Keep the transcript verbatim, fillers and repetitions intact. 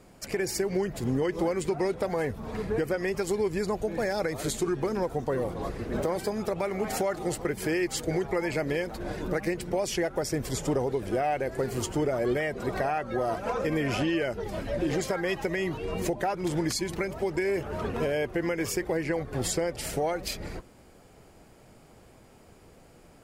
Cresceu muito, em oito anos dobrou de tamanho. E obviamente as rodovias não acompanharam, a infraestrutura urbana não acompanhou. Então nós estamos num trabalho muito forte com os prefeitos, com muito planejamento, para que a gente possa chegar com essa infraestrutura rodoviária, com a infraestrutura elétrica, água, energia, e justamente também focado nos municípios para a gente poder é, permanecer com a região pulsante, forte.